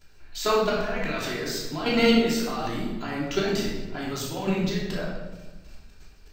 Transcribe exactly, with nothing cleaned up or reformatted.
So the paragraph is, my name is Ali, I am twenty, I was born in Jeddah.